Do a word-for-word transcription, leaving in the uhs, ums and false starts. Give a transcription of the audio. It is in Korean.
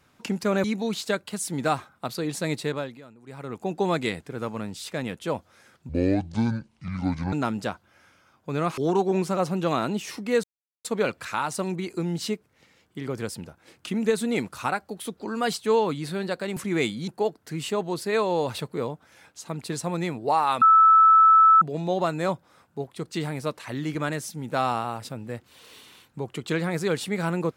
김태원의 이 부 시작했습니다. 앞서 일상의 재발견, 우리 하루를 꼼꼼하게 들여다보는 시간이었죠. 뭐든 읽어주는 남자. 오늘은 오로공사가 선정한 휴게소별 가성비 음식 읽어드렸습니다. 김대수님, 가락국수 꿀맛이죠. 이소연 작가님 프리웨이 이 꼭 드셔보세요 하셨고요. 삼칠삼오님, 와 못 먹어봤네요. 목적지 향해서 달리기만 했습니다 하셨는데, 목적지를 향해서 열심히 가는 것도